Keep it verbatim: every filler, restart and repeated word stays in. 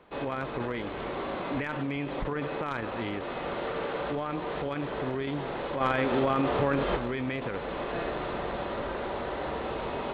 one three. That means print size is one point three by one point three meters.